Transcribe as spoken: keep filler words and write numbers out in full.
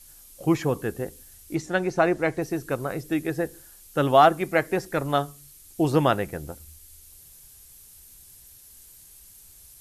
खुश होते थे। इस तरह की सारी प्रैक्टिसेस करना, इस तरीके से तलवार की प्रैक्टिस करना उस ज़माने के अंदर